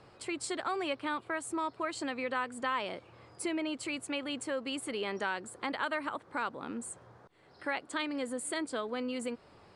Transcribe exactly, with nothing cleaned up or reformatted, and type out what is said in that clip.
Treats should only account for a small portion of your dog's diet. Too many treats may lead to obesity in dogs and other health problems. Correct timing is essential when using